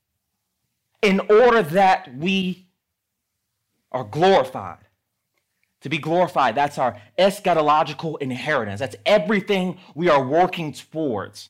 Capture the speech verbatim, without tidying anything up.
in order that we are glorified. To be glorified, that's our eschatological inheritance. That's everything we are working towards.